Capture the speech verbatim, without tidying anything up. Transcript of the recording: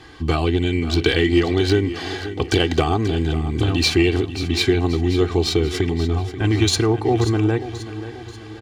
Belgen in, er zitten eigen jongens in, dat trekt aan en, en ja. die, sfeer, die sfeer van de woensdag was uh, fenomenaal. En nu gisteren ook over mijn lijk.